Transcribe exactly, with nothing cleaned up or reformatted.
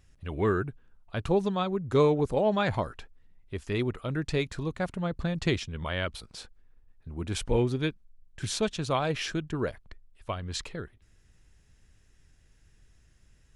In a word, I told them I would go with all my heart, if they would undertake to look after my plantation in my absence, and would dispose of it to such as I should direct if I miscarried.